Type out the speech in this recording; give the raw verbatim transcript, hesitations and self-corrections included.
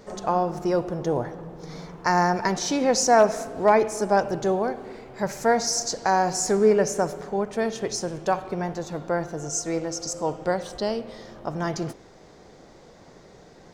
of The Open Door. Um, and she herself writes about the door. Her first uh, surrealist self-portrait, which sort of documented her birth as a surrealist, is called Birthday of nineteen